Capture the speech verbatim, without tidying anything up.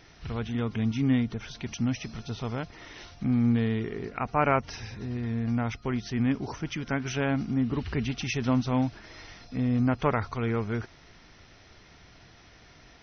prowadzili oględziny i te wszystkie czynności procesowe. Aparat nasz policyjny uchwycił także grupkę dzieci siedzącą na torach kolejowych.